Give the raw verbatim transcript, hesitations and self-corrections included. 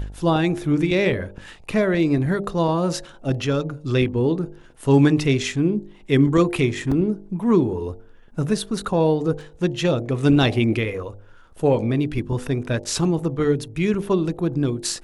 flying through the air, carrying in her claws a jug labeled Fomentation, Embrocation, Gruel. This was called the jug of the nightingale, for many people think that some of the bird's beautiful liquid notes